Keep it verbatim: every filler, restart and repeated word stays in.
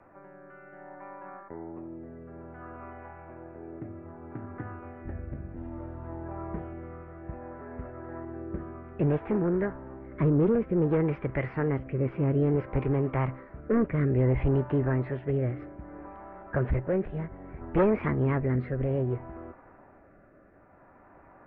En este mundo hay miles de millones de personas que desearían experimentar un cambio definitivo en sus vidas. Con frecuencia piensan y hablan sobre ello.